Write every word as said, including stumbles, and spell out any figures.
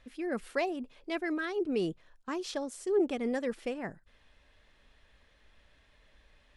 If you're afraid, never mind me. I shall soon get another fare."